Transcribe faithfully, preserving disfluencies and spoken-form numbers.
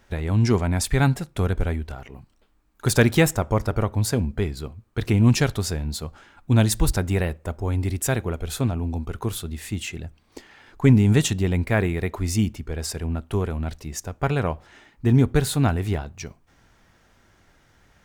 a un giovane aspirante attore per aiutarlo. Questa richiesta porta però con sé un peso, perché in un certo senso una risposta diretta può indirizzare quella persona lungo un percorso difficile. Quindi invece di elencare i requisiti per essere un attore o un artista, parlerò del mio personale viaggio.